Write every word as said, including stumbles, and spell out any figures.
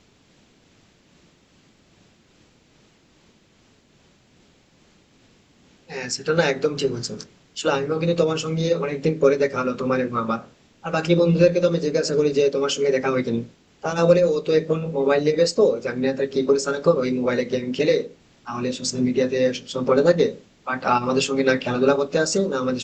হ্যাঁ, সেটা না একদম ঠিক বলছো। আসলে আমিও কিন্তু তোমার সঙ্গে অনেকদিন পরে দেখা হলো, তোমার এবং আমার। আর বাকি বন্ধুদেরকে তো আমি জিজ্ঞাসা করি যে তোমার সঙ্গে দেখা হয় কিনা। তারা বলে ও তো এখন মোবাইল নিয়ে ব্যস্ত, জানি না তার কি করে সারাক্ষণ ওই মোবাইলে গেম খেলে, তাহলে সোশ্যাল মিডিয়াতে সবসময় পড়ে থাকে। বাট আমাদের সঙ্গে না খেলাধুলা করতে আসে, না আমাদের